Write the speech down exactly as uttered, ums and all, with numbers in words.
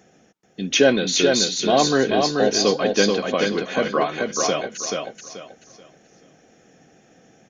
In Genesis, Genesis Mamre, Mamre is also, also identified, identified with Hebron, Hebron itself. itself.